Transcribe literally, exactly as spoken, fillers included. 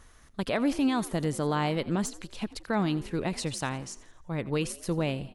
Like everything else that is alive, it must be kept growing through exercise, or it wastes away.